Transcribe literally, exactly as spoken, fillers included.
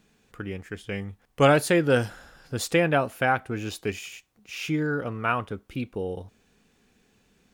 pretty interesting. But I'd say the the standout fact was just the sh- sheer amount of people